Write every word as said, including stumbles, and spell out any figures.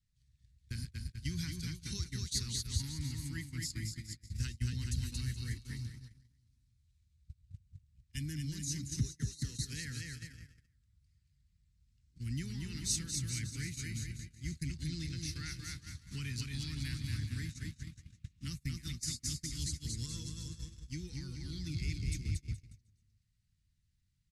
You have to put yourself on the frequency that you want to vibrate on. And then once you put yourself there, when you're on a certain vibration, you can only attract what is on that vibration. Nothing else, nothing else below. You are only able to